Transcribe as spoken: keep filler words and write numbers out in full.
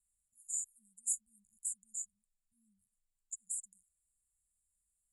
This is an exhibition only. Test again.